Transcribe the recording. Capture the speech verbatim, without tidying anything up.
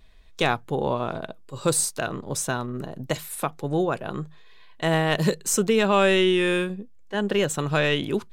på, på hösten och sen deffa på våren. Eh, så det har jag ju, den resan har jag gjort.